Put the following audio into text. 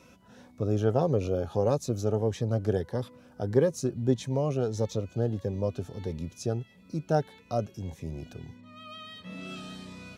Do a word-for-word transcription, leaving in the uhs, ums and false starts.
Podejrzewamy, że Horacy wzorował się na Grekach, a Grecy być może zaczerpnęli ten motyw od Egipcjan i tak ad infinitum.